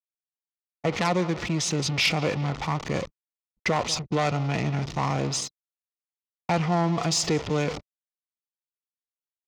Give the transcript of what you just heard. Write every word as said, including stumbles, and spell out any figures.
I gather the pieces and shove it in my pocket, drops of blood on my inner thighs. At home, I staple it